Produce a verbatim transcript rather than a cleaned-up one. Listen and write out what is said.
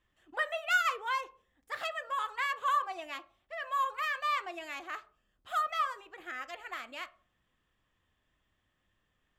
มันไม่ได้เว้ยจะให้มันมองหน้าพ่อมันยังไงให้มันมองหน้าแม่มันยังไงคะพ่อแม่มันมีปัญหากันขนาดเนี้ย